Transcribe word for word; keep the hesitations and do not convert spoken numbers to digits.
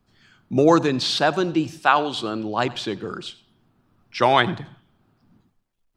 More than seventy thousand Leipzigers joined.